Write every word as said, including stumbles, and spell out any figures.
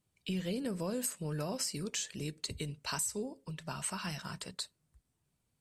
Irene Wolf-Molorciuc lebt in Passau und war verheiratet.